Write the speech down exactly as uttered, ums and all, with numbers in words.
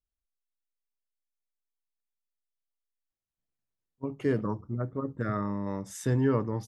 Ok, donc là, toi, tu es un senior dans